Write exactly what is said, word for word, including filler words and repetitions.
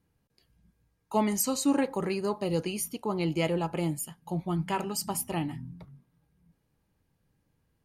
Comenzó su recorrido periodístico en el diario La Prensa, con Juan Carlos Pastrana.